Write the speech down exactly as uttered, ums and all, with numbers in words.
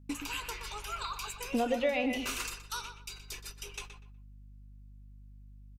Another drink.